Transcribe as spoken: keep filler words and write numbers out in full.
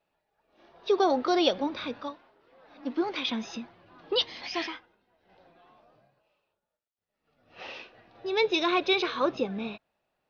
就怪我哥的眼光太高，你不用太伤心。你莎莎，你们几个还真是好姐妹。